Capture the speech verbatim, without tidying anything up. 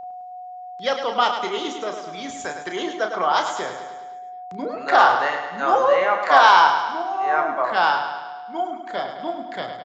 Ia tomar três da Suíça? Três da Croácia? Nunca! Não, né? Não, nunca! Nem a pau. Nunca! Nem a pau. Nunca! Nunca!